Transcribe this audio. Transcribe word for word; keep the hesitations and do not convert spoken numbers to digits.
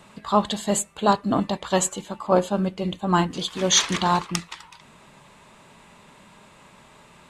Gebrauchte Festplatten und erpresst die Verkäufer mit den vermeintlich gelöschten Daten.